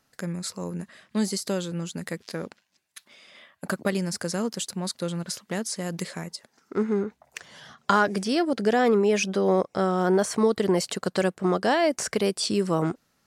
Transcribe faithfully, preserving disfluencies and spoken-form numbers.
условно. Ну, здесь тоже нужно как-то, как Полина сказала, то, что мозг должен расслабляться и отдыхать. Угу. А где вот грань между э, насмотренностью, которая помогает с креативом,